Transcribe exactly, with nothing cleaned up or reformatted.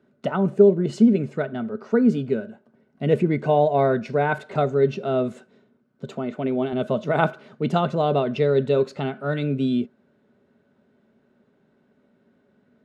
Downfield receiving threat number, crazy good. And if you recall our draft coverage of the twenty twenty-one N F L Draft, we talked a lot about Jared Doaks kind of earning the